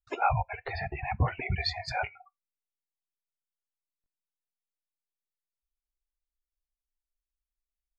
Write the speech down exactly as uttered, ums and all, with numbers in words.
Clavo en el que se tiene por libre sin serlo.